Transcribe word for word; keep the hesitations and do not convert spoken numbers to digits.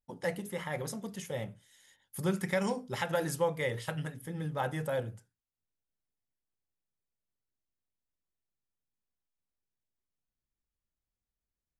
قلت اكيد في حاجه بس ما كنتش فاهم. فضلت كارهه لحد بقى الاسبوع الجاي، لحد ما الفيلم اللي بعديه اتعرض.